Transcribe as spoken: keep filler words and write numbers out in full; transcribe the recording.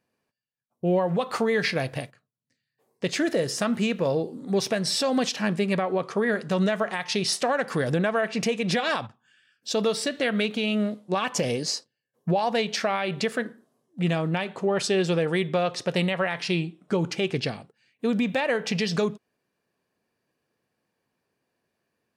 Or what career should I pick? The truth is, some people will spend so much time thinking about what career, they'll never actually start a career. They'll never actually take a job. So they'll sit there making lattes while they try different, you know, night courses or they read books, but they never actually go take a job. It would be better to just go